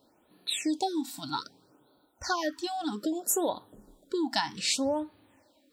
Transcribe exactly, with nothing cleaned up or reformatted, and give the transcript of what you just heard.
吃豆腐了，怕丢了工作，不敢说。